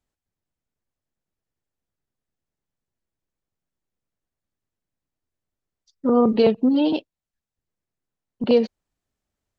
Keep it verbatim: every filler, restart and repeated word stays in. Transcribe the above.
So give me give